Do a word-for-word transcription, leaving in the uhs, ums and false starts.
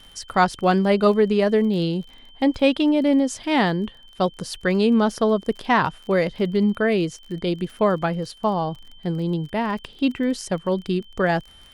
crossed one leg over the other knee, and taking it in his hand, felt the springy muscle of the calf where it had been grazed the day before by his fall, and leaning back, he drew several deep breaths.